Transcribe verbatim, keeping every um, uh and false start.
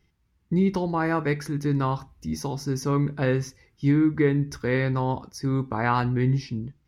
Niedermeyer wechselte nach dieser Saison als Jugendtrainer zu Bayern München.